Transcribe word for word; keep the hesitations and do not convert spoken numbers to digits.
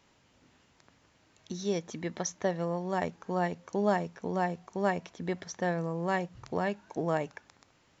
я тебе поставила лайк лайк лайк лайк лайк тебе поставила лайк лайк лайк